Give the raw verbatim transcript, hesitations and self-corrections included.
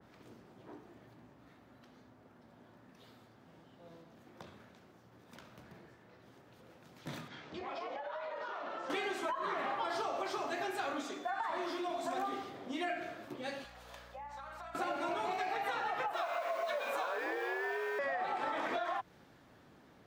Минус смотри! Пошел, пошел, до конца, Русик! Давай! Свою же ногу смотри! Не верь! Нет! Сам, сам, на ногу до конца, до конца! До конца!